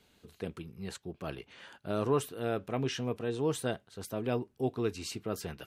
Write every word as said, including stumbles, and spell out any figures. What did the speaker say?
темпы несколько упали. Рост промышленного производства составлял около десять процентов.